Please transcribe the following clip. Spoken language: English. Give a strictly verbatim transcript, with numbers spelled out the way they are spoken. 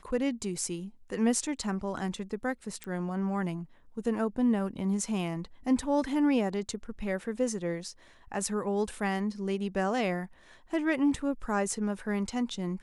quitted Ducie that Mister Temple entered the breakfast-room one morning with an open note in his hand, and told Henrietta to prepare for visitors, as her old friend, Lady Bellair, had written to apprise him of her intention